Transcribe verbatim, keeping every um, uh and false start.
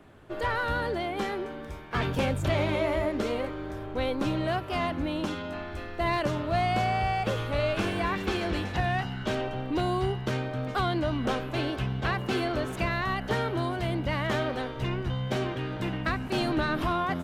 Darling, I can't stand it when you look at me that way. Hey, I feel the earth move under my feet. I feel the sky tumbling down. I feel my heart